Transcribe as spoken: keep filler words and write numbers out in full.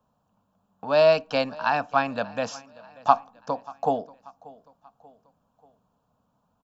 Where can I find the best Pak Thong Ko?